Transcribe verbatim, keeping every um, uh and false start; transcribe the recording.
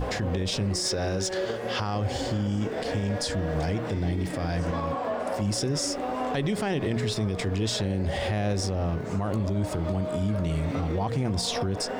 tradition says how he came to write the ninety-five uh, Thesis. I do find it interesting that tradition has uh, Martin Luther one evening uh, walking on the streets